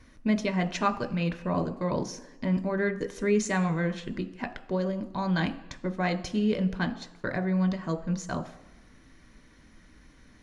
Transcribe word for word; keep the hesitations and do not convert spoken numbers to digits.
Mitya had chocolate made for all the girls, and ordered that three samovars should be kept boiling all night to provide tea and punch for everyone to help himself.